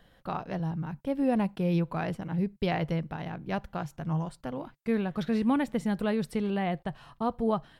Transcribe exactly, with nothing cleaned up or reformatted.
elämää kevyönä, keijukaisena, hyppiä eteenpäin ja jatkaa sitä nolostelua. Kyllä, koska siis monesti siinä tulee just silleen, että apua,